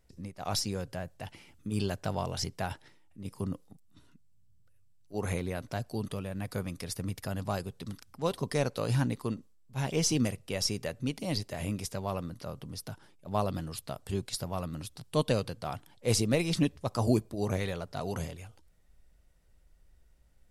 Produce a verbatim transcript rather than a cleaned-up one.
niitä asioita, että millä tavalla sitä niin kuin urheilijan tai kuntoilijan näkövinkkelistä, mitkä on ne vaikuttimet. Voitko kertoa ihan niin kuin vähän esimerkkejä siitä, että miten sitä henkistä valmentautumista ja valmennusta, psyykkistä valmennusta toteutetaan esimerkiksi nyt vaikka huippu-urheilijalla tai urheilijalla?